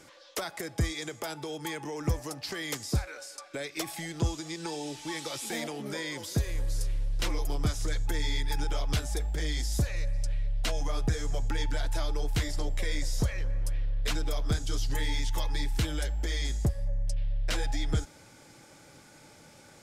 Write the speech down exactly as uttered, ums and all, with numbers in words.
Back a date in a band, or me and bro love run trains. Like if you know then you know, we ain't gotta say no names. Pull up my man select Bane, in the dark man set pace. Go round there with my blade, blacked out, no face, no case. In the dark man just rage, got me feeling like Bane. And a demon